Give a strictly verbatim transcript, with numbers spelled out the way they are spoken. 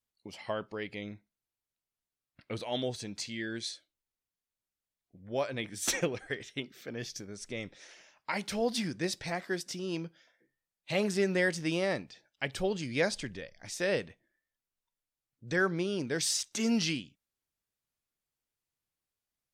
It was heartbreaking. I was almost in tears. What an exhilarating finish to this game. I told you, this Packers team hangs in there to the end. I told you yesterday. I said, they're mean. They're stingy.